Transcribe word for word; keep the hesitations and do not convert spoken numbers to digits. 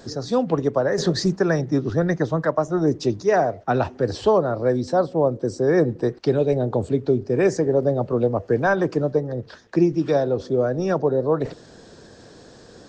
Porque para eso existen las instituciones que son capaces de chequear a las personas, revisar sus antecedentes, que no tengan conflicto de intereses, que no tengan problemas penales, que no tengan crítica de la ciudadanía por errores